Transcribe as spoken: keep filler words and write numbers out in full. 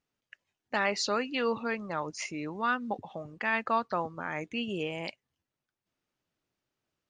大嫂要去牛池灣沐紅街嗰度買啲嘢